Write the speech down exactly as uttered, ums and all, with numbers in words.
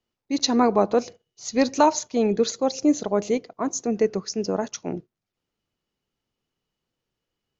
Би чамайг бодвол Свердловскийн дүрслэх урлагийн сургуулийг онц дүнтэй төгссөн зураач хүн.